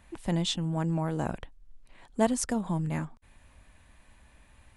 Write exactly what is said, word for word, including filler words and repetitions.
finish in one more load. Let us go home now.